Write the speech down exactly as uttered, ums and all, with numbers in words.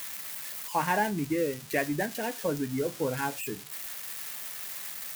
خواهرم می‌گه جدیداً چقدر تازگی‌ها پرحرف شدی.